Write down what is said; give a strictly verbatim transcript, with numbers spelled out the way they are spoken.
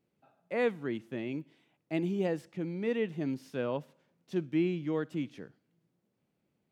everything, and he has committed himself to be your teacher.